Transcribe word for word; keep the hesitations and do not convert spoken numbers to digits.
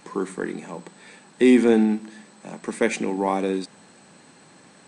proofreading help. Even uh, professional writers